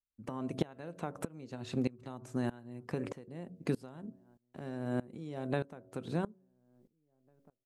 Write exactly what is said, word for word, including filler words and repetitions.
Dandik yerlere taktırmayacaksın şimdi implantını, yani kaliteli, güzel, eee, iyi yerlere taktıracaksın.